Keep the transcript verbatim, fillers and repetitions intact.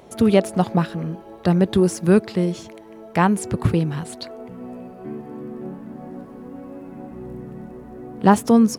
Was du jetzt noch machen, damit du es wirklich ganz bequem hast? Lasst uns